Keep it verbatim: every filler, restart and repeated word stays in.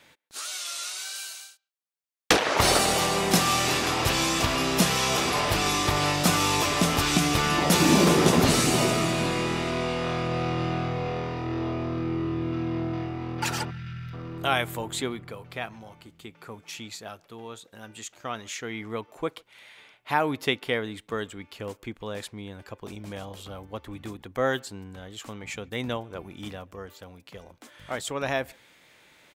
Alright folks, here we go. Captain Marky Kid Cochise Outdoors, and I'm just trying to show you real quick how we take care of these birds we kill. People ask me in a couple of emails, uh, what do we do with the birds, and I just want to make sure they know that we eat our birds and we kill them. Alright, so what I have